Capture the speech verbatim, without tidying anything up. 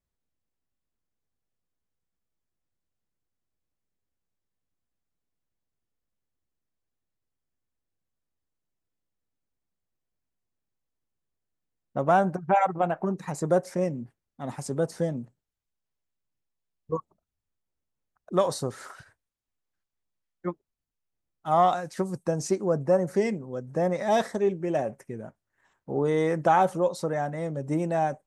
طبعا انت تعرف انا كنت حاسبات فين؟ انا حاسبات فين؟ الاقصر. شوف. اه شوف التنسيق وداني فين، وداني اخر البلاد كده. وانت عارف الاقصر يعني ايه، مدينه